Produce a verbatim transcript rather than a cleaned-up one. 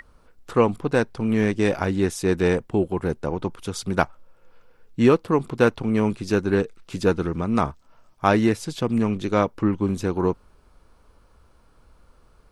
트럼프 대통령에게 아이에스에 대해 보고를 했다고 덧붙였습니다. 이어 트럼프 대통령은 기자들의, 기자들을 만나 아이에스 점령지가 붉은색으로